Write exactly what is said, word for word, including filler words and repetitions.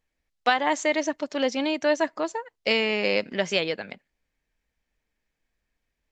para hacer esas postulaciones y todas esas cosas, eh, lo hacía yo también.